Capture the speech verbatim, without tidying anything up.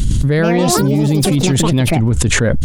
Various amusing features connected with the trip.